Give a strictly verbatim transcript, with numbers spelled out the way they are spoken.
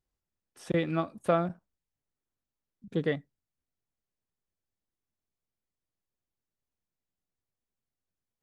Sí, no, ¿sabes? ¿Qué qué?